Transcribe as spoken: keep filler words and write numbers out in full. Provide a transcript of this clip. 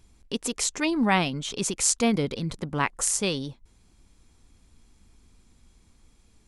Its extreme range is extended into the Black Sea.